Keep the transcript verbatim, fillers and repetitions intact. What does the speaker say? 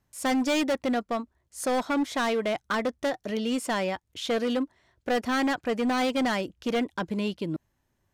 സഞ്ജയ് ദത്തിനൊപ്പം സോഹം ഷായുടെ അടുത്ത റിലീസായ ഷെറിലും പ്രധാന പ്രതിനായകനായി കിരൺ അഭിനയിക്കുന്നു.